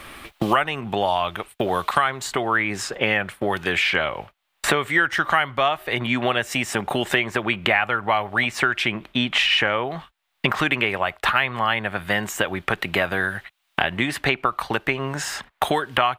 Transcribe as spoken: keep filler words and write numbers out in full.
running blog for crime stories and for this show. So if you're a true crime buff and you want to see some cool things that we gathered while researching each show, including a like timeline of events that we put together, uh, newspaper clippings, court documents,